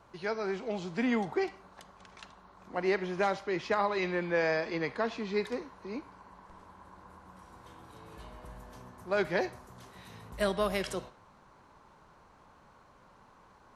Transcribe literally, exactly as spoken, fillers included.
Ja, dat is onze driehoeken. Maar die hebben ze daar speciaal in een, uh, in een kastje zitten. Zie? Leuk, hè? Elbow heeft op